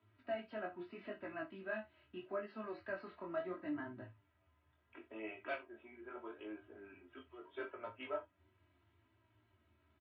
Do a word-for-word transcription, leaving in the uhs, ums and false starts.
está hecha la justicia alternativa y cuáles son los casos con mayor demanda? Eh, claro que sí, Gisela, pues el, el Instituto de Justicia Alternativa